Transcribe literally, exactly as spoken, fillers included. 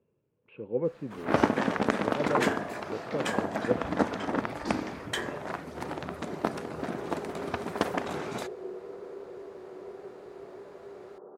שרוב הציבור,